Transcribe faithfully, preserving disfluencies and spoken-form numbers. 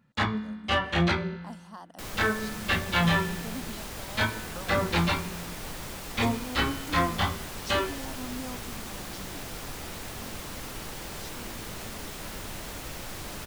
I had a